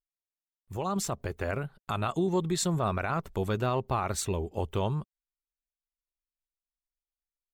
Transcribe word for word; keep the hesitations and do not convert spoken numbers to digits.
Volám sa Peter a na úvod by som vám rád povedal pár slov o tom,